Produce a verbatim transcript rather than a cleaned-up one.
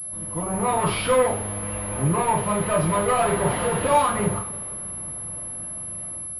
con un nuovo show, un nuovo fantasmagorico fotonico.